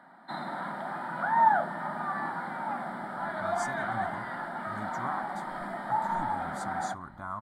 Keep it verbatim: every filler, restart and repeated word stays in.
I said it in the book, and they dropped a cable of some sort down.